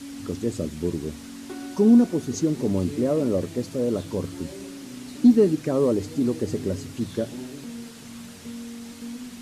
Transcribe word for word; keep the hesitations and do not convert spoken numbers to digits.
de Salzburgo, con una posición como empleado en la orquesta de la corte y dedicado al estilo que se clasifica